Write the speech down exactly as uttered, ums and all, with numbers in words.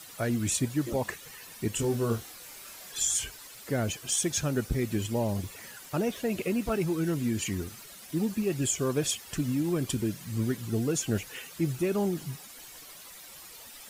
I received your book. It's over, gosh, six hundred pages long. And I think anybody who interviews you, it would be a disservice to you and to the, the listeners if they don't